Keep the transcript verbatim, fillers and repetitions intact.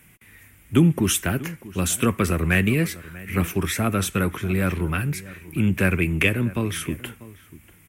D'un costat, les tropes armènies, reforçades per auxiliars romans, intervingueren pel sud.